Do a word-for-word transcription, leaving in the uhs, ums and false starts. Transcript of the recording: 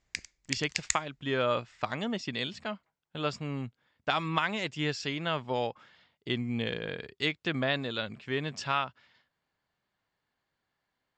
hvis jeg ikke tager fejl, bliver fanget med sin elsker. Eller sådan, der er mange af de her scener, hvor en øh, ægte mand eller en kvinde tager